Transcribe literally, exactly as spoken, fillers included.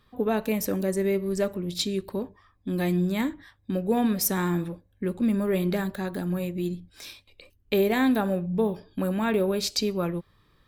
kubaako ensonga ze beebuuza ku lukiiko nga nnya mu gw'omusanvu lukumi mu lwenda nkaaga mu ebiri era nga mu bo mwe mwali Oweekitiibwa